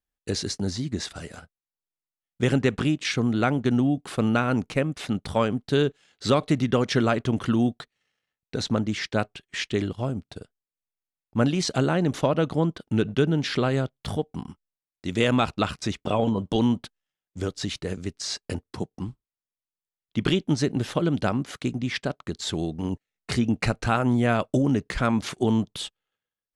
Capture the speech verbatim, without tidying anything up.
Es ist 'ne Siegesfeier. Während der Brit schon lang genug von nahen Kämpfen träumte, sorgte die deutsche Leitung klug, dass man die Stadt still räumte. Man ließ allein im Vordergrund 'ne dünnen Schleier Truppen. Die Wehrmacht lacht sich braun und bunt, wird sich der Witz entpuppen? Die Briten sind mit vollem Dampf gegen die Stadt gezogen, kriegen Catania ohne Kampf und